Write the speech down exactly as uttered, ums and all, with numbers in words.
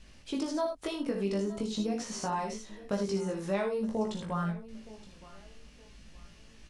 She does not think of it as a teaching exercise, but it is a very important one.